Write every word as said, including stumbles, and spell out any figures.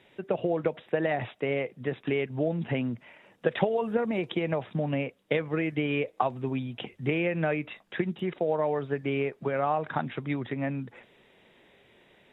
that the hold-ups the last day displayed one thing. The tolls are making enough money every day of the week, day and night, twenty-four hours a day. We're all contributing, and